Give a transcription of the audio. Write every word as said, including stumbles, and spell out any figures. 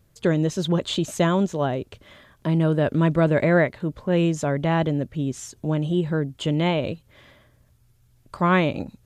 and this is what she sounds like. I know that my brother Eric, who plays our dad in the piece, when he heard Janae crying,